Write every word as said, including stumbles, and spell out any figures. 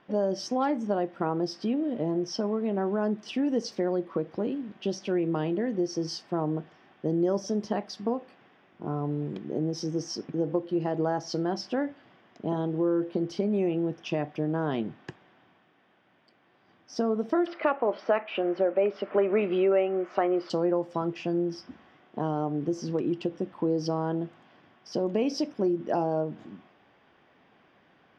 the slides that I promised you, and so we're going to run through this fairly quickly. Just a reminder, this is from the Nielsen textbook, um, and this is the, the book you had last semester, and we're continuing with Chapter nine. So the first couple of sections are basically reviewing sinusoidal functions. Um, this is what you took the quiz on. So basically, uh,